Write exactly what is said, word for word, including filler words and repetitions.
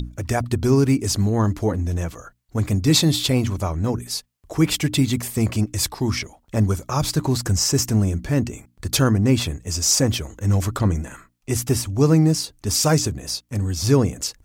adaptability is more important than ever. When conditions change without notice, quick strategic thinking is crucial. And with obstacles consistently impending, determination is essential in overcoming them. It's this willingness, decisiveness, and resilience